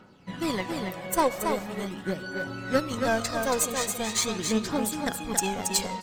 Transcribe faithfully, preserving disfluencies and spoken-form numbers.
为了人，造福人民的理论。人民的创造性实践是理论创新的不解人权。